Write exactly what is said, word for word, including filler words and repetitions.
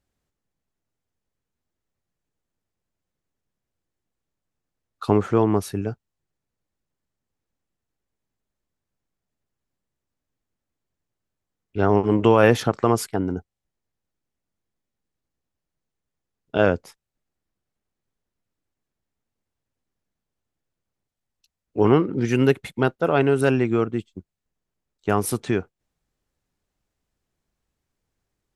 Kamufle olmasıyla. Yani onun doğaya şartlaması kendini. Evet. Onun vücudundaki pigmentler aynı özelliği gördüğü için yansıtıyor.